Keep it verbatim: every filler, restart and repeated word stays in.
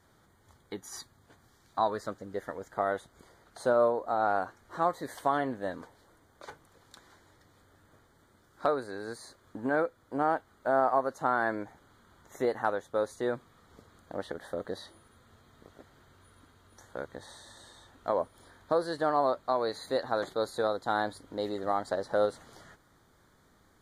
it's always something different with cars. So, uh, how to find them. Hoses, no, not uh, all the time fit how they're supposed to. I wish it would focus. Focus. Oh well. Hoses don't all, always fit how they're supposed to all the time. Maybe the wrong size hose.